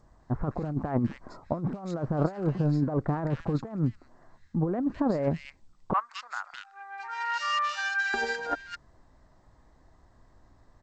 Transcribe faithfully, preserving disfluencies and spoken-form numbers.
fa quaranta anys. On són les arrels del que ara escoltem? Volem saber com sonava.